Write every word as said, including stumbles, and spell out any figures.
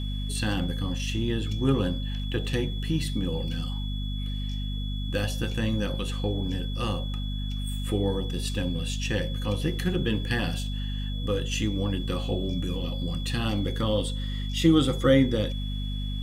sign, because she is willing to take piecemeal now. That's the thing that was holding it up for the stimulus check, because it could have been passed, but she wanted the whole bill at one time because she was afraid that